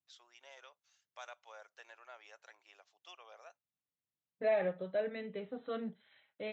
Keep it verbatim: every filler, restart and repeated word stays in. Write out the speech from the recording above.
su dinero para poder tener una vida tranquila a futuro, ¿verdad? Claro, totalmente. Esos son, eh,